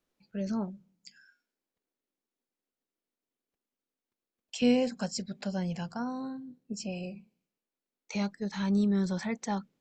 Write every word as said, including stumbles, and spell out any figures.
그래서 계속 같이 붙어 다니다가 이제 대학교 다니면서 살짝